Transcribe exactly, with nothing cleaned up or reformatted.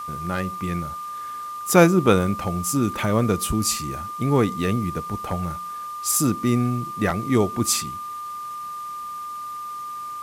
呃、那一边啊，在日本人统治台湾的初期啊，因为言语的不通啊，士兵良莠不齐，